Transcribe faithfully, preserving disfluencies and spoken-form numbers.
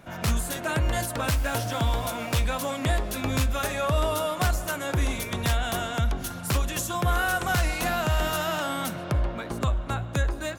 Дусы танец под дождем, никого нет, и мы вдвоем. Останови меня, сводишь с ума моя. Мои слов на ты, ты,